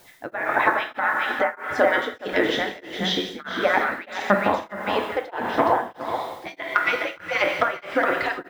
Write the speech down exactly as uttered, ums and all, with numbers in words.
about how my mom hangs out so much at the ocean and she's not yet reached her full mermaid potential. And I like that, like, throw a coat